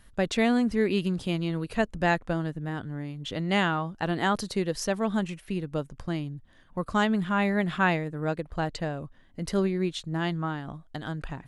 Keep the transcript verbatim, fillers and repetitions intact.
By trailing through Egan Canyon, we cut the backbone of the mountain range, and now, at an altitude of several hundred feet above the plain, we're climbing higher and higher the rugged plateau until we reach Nine Mile and Unpack.